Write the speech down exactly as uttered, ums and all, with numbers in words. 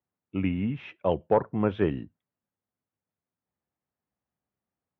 Li ix el porc mesell.